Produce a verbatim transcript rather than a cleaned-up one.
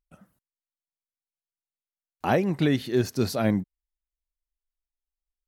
Eigentlich ist es ein